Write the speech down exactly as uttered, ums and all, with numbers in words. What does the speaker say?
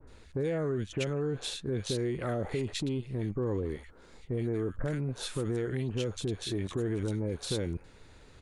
They are as generous as they are hasty and burly, and their repentance for their injustice is greater than their sin.